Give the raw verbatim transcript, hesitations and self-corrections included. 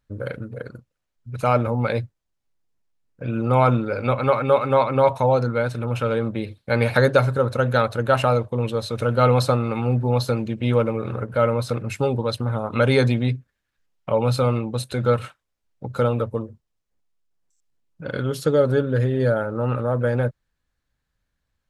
ال- ال- بتاع اللي هم ايه، النوع ال- نوع نوع نوع نوع, نوع قواعد البيانات اللي هم شغالين بيه. يعني الحاجات دي على فكره بترجع، ما ترجعش عدد الكولومز بس، بترجع له مثلا مونجو مثلا دي بي، ولا بترجع له مثلا مش مونجو بس اسمها ماريا دي بي، او مثلا بوستجر والكلام ده كله. البوستجر دي اللي هي نوع من انواع البيانات.